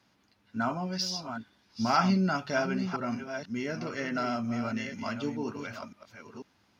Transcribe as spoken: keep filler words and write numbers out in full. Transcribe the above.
ނަމަވެސް މާހިން ނާކައިވެނި ކުރަން މިއަދު އޭނާއަށް މިވަނީ މަޖުބޫރުވެފަ